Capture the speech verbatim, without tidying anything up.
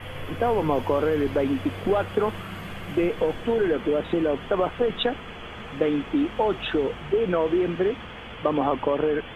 Vamos a correr el veinticuatro de octubre, lo que va a ser la octava fecha. veintiocho de noviembre vamos a correr